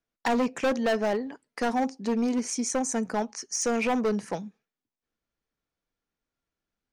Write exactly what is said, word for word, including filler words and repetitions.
Allée Claude Laval, quarante-deux mille six cent cinquante Saint-Jean-Bonnefond